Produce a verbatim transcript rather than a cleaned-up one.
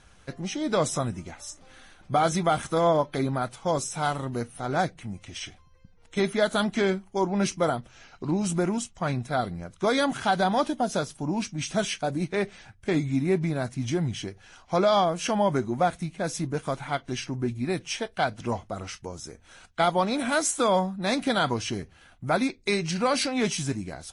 میشه یه داستان دیگه است. بعضی وقتا قیمت‌ها سر به فلک میکشه، کیفیت هم که قربونش برم روز به روز پایین تر میاد. گاهی هم خدمات پس از فروش بیشتر شبیه پیگیری بی نتیجه میشه. حالا شما بگو وقتی کسی بخواد حقش رو بگیره چقدر راه براش بازه؟ قوانین هستا، نه اینکه نباشه، ولی اجراشون یه چیز دیگه است.